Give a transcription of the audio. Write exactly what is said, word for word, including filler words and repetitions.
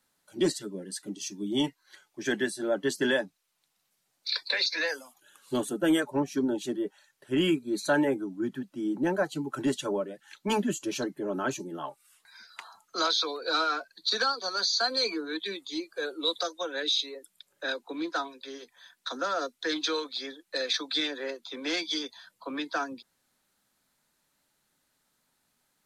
Condition was condition in which is la distille. Distille. No, so then you consume the city. Three Sunday we do the Nanga condition water. Ning to station girl national now. So, uh, Jidan Sunday we do the Lotakoreshi, uh, Kumintangi, Kala Penjo, Shugin, Timegi, Kumintangi.